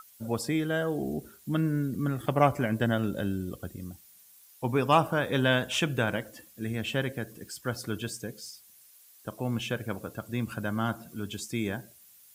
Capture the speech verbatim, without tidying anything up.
بوسيلة ومن من الخبرات اللي عندنا القديمة، وبإضافة إلى شيب دايركت اللي هي شركة إكسبرس لوجيستكس. تقوم الشركة بتقديم خدمات لوجستية